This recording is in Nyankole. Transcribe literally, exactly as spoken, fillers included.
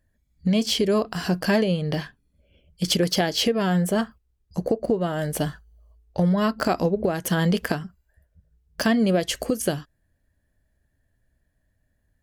N'ekiro aha kalenda, ekiro kya kibanza okw'okubanza omwaka obu gwatandika kandi nibakikuza.